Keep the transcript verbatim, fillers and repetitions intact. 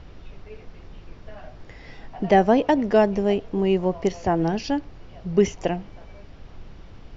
давай отгадывай моего персонажа быстро